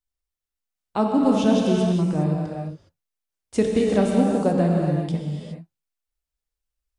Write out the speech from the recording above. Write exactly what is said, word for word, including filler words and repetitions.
А губы в жажде изнемогают терпеть разлуку годами муки.